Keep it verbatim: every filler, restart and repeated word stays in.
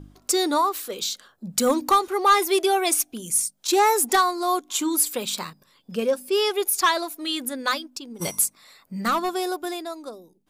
Turn off fish. Don't compromise with your recipes. Just download Choose Fresh app. Get your favorite style of meals in ninety minutes. Now available in Ungle.